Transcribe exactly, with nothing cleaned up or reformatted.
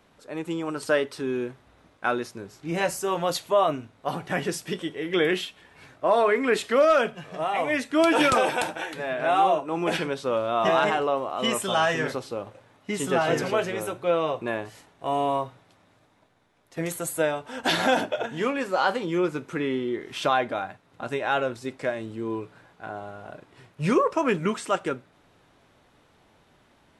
Anything you want to say to our listeners? We had so much fun. Oh, now you're speaking English. Oh, English good. Wow. English good, yo. 네, no. 너무 재밌어요. I had a lot of fun. 재밌었어요. He's lying. 정말 재밌었고요. 네. 어 재밌었어요. Yul is, I think Yul is a pretty shy guy. I think out of Zika and Yul, uh, Yul probably looks like a